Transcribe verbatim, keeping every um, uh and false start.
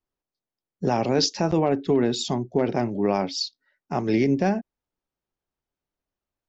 La resta d'obertures són quadrangulars, amb llinda i